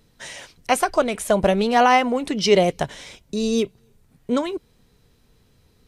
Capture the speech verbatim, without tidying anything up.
Essa conexão pra mim, ela é muito direta e não importa